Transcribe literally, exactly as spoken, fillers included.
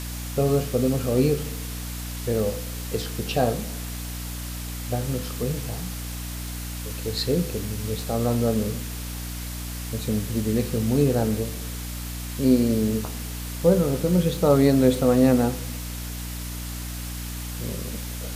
Todos podemos oír, pero escuchar, darnos cuenta de que sé que me está hablando a mí, es un privilegio muy grande. Y bueno, lo que hemos estado viendo esta mañana